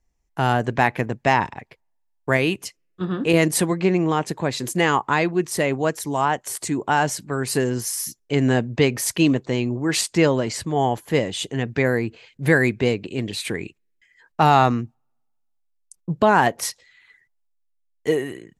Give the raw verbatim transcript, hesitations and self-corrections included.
uh, the back of the bag, right? Mm-hmm. And so we're getting lots of questions. Now, I would say what's lots to us versus in the big scheme of thing, we're still a small fish in a very, very big industry. Um, but uh,